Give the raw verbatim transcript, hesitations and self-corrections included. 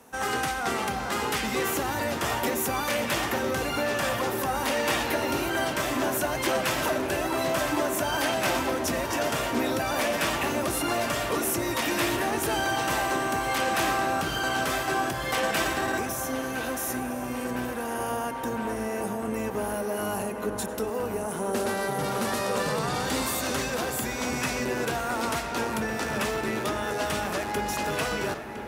ये सारे के सारे कलर बेवफा है, कहीं ना मजा जो हमें में मजा है, मुझे जो मिला है, है उसमें उसी की रजा। इस हसीन रात में होने वाला है कुछ तो यहाँ, इस हसीन रात में होने वाला है कुछ तो यहाँ।